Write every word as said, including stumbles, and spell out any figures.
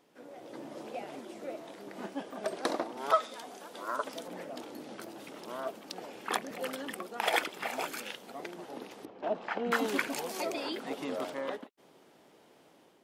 I came prepared.